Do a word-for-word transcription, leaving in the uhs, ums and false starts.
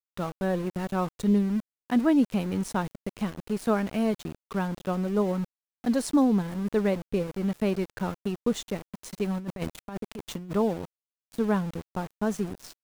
off early that afternoon, and when he came in sight of the camp he saw an air jeep grounded on the lawn, and a small man with a red beard in a faded khaki bush jacket sitting on the bench by the kitchen door, surrounded by fuzzies.